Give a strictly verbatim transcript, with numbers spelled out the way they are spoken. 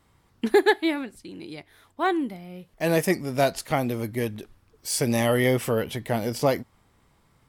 I haven't seen it yet. One day. And I think that that's kind of a good scenario for it to kind of... It's like